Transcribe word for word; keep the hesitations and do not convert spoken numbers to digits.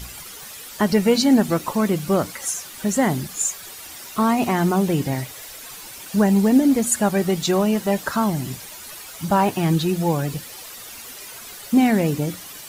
A division of Recorded Books presents I Am a Leader, When Women Discover the Joy of Their Calling by Angie Ward. Narrated